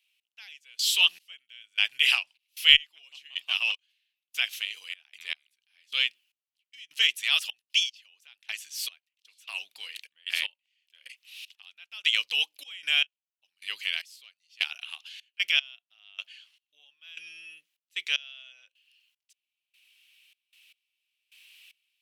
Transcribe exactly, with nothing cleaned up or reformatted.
带着双份的燃料飞过去，然后再飞回来这样子。所以运费只要从地球上开始算，就超贵的。没错，对。好，那到底有多贵呢？我们又可以来算一下了哈。那个呃，我们这个